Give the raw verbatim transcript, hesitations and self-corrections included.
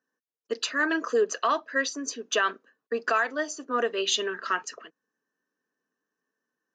The term includes all persons who jump, regardless of motivation or consequence.